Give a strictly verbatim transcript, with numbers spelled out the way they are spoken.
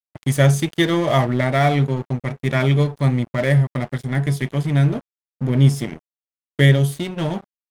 Quizás si quiero hablar algo, compartir algo con mi pareja, con la persona que estoy cocinando, buenísimo. Pero si no,